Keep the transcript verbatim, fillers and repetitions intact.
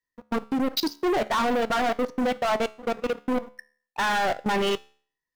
ভর্তি হচ্ছে স্কুলে, তাহলে এবার হয়তো স্কুলের টয়লেট গুলোকে একটু মানে